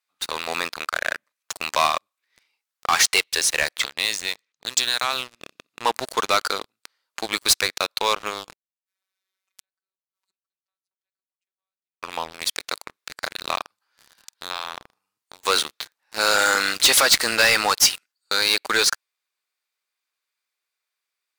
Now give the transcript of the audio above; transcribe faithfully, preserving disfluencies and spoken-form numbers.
sau în momentul în care cumva așteptă să reacționeze. În general, mă bucur dacă publicul spectator urma unui spectacol pe care l-a, l-a văzut. Ce faci când ai emoții? E curios.